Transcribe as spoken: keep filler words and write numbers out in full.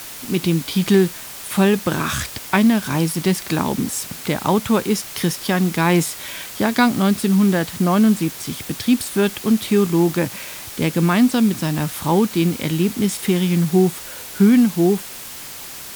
mit dem Titel Vollbracht, eine Reise des Glaubens. Der Autor ist Christian Geis, Jahrgang neunzehnhundertneunundsiebzig, Betriebswirt und Theologe, der gemeinsam mit seiner Frau den Erlebnisferienhof Höhenhof